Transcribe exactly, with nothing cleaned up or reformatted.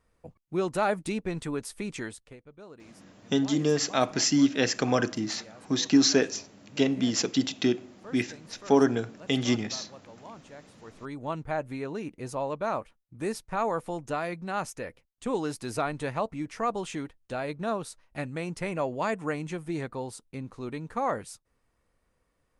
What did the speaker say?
We'll dive deep into its features, capabilities. Engineers are perceived as commodities whose skill sets can be substituted with foreigner engineers. What the LaunchX four thirty-one P A D V Elite is all about. This powerful diagnostic tool is designed to help you troubleshoot, diagnose, and maintain a wide range of vehicles, including cars.